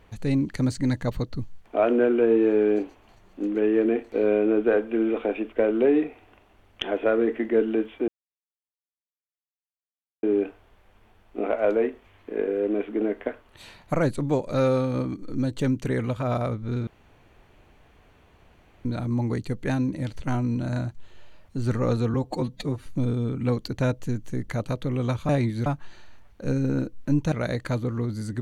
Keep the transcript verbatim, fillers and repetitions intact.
حتين كمسجنا كافوتو أنا اللي بينه نزع الدل خفيف قال لي حسابك قلت علي مسجنك الرئيس أبو ما كم تري لها منغو إثيوبيان إيرتران زر زلو قلت لو تتات كاتاتو لها يزرا انت رأيك هذا